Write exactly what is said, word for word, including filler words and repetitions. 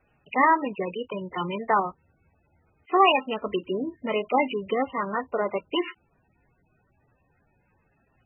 Mereka menjadi temperamental. Selayaknya kepiting, mereka juga sangat protektif.